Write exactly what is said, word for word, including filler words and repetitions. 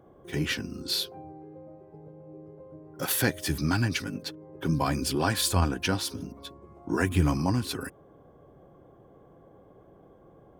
Effective management combines lifestyle adjustment, regular monitoring,